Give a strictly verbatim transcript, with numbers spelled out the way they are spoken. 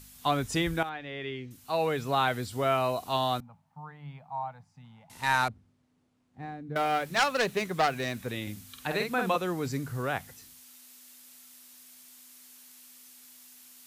on the Team nine eighty, always live as well on the free Odyssey app. And uh, now that I think about it, Anthony, I, I think, think my mother was incorrect.